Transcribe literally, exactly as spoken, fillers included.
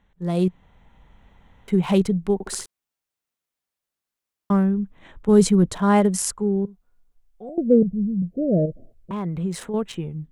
ladies who hated books, home, boys who were tired of school, all these were his joy and his fortune.